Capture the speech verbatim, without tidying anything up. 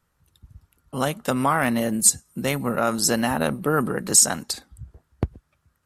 Like the Marinids, they were of Zenata Berber descent.